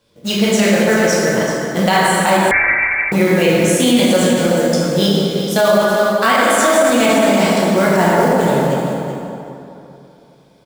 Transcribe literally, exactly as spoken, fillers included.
you can serve a purpose for them. And that's I, a weird way to be seen. It doesn't relate to me. So I, it's still something I feel like I have to work on opening.